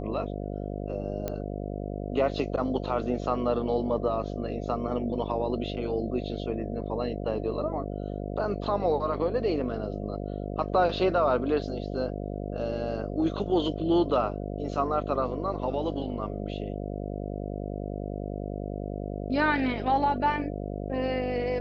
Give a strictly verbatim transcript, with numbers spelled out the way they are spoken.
Ee, gerçekten bu tarz insanların olmadığı, aslında insanların bunu havalı bir şey olduğu için söylediğini falan iddia ediyorlar ama ben tam olarak öyle değilim en azından. Hatta şey de var, bilirsin işte e, uyku bozukluğu da insanlar tarafından havalı bulunan bir şey. Yani valla ben e,